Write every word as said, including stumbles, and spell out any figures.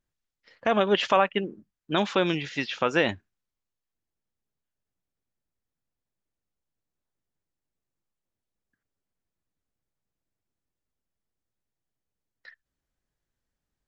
Cara, mas eu vou te falar que não foi muito difícil de fazer.